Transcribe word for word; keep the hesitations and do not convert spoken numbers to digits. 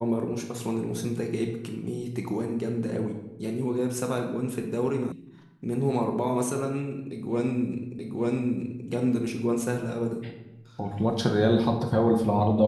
هو مرموش اصلا الموسم ده جايب كمية اجوان جامدة قوي، يعني هو جايب سبع اجوان في الدوري، منهم اربعة مثلا اجوان اجوان جامدة، مش اجوان سهلة ابدا. هو في ماتش الريال حط فاول في العارضة